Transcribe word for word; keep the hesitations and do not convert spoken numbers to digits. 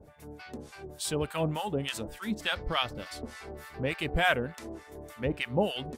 Silicone molding is a three-step process. Make a pattern, make a mold,